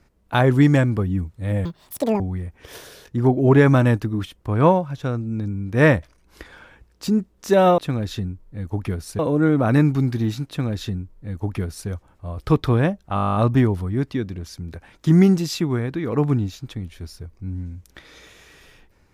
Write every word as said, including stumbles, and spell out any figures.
I remember you. 예. 예. 이 곡 오랜만에 듣고 싶어요 하셨는데 진짜 신청하신 곡이었어요. 오늘 많은 분들이 신청하신 곡이었어요. 어, 토토의 I'll be over you 띄워드렸습니다. 김민지 씨 외에도 여러분이 신청해 주셨어요. 음.